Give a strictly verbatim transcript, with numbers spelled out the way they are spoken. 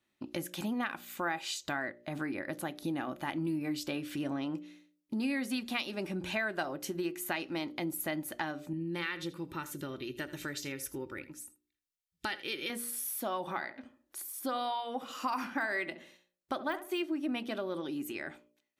is getting that fresh start every year. It's like, you know, that New Year's Day feeling. New Year's Eve can't even compare, though, to the excitement and sense of magical possibility that the first day of school brings. But it is so hard, so hard. But let's see if we can make it a little easier.